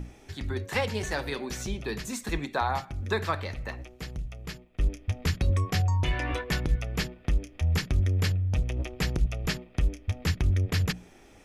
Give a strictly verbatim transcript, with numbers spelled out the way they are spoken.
qui peut très bien servir aussi de distributeur de croquettes.